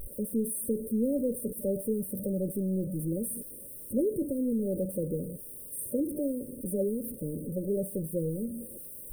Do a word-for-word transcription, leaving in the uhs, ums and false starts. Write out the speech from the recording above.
właśnie stopniowo przekształcują się w ten rodzinny biznes. No i pytanie moje do Ciebie. Skąd ta zajawka w ogóle się wzięła?